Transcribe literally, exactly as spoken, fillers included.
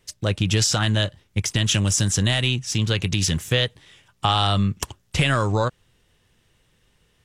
like he just signed the extension with Cincinnati. Seems like a decent fit. Um, Tanner O'Rourke.